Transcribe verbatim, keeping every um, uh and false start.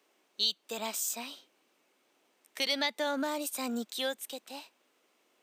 いってらっしゃい。車とおまわりさんに気をつけて。